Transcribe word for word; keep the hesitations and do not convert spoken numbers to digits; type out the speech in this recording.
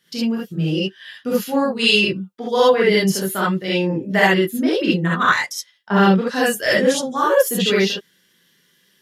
with me before we blow it into something that it's maybe not. Uh, because there's a lot of situations